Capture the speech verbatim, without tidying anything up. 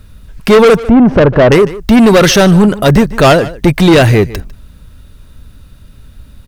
केवळ तीन सरकारे तीन वर्षांहून अधिक काळ टिकली आहेत.